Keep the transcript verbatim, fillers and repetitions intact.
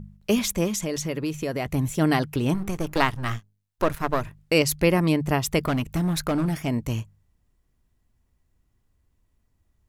Este es el servicio de atención al cliente de Klarna. Por favor, espera mientras te conectamos con un agente.